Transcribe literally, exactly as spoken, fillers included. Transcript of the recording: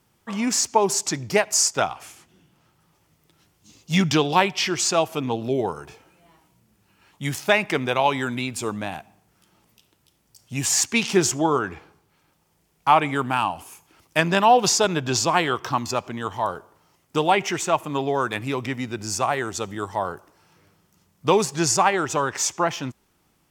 are you supposed to get stuff? You delight yourself in the Lord. You thank Him that all your needs are met. You speak His word out of your mouth. And then all of a sudden a desire comes up in your heart. Delight yourself in the Lord and He'll give you the desires of your heart. Those desires are expressions